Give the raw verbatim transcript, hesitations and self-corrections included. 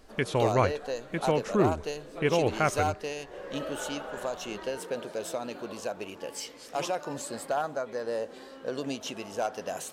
It's all right. It's all true. It all happened. Inclusiv cu facilități pentru persoane cu dizabilități. Așa cum sunt standardele lumii civilizate de astăzi.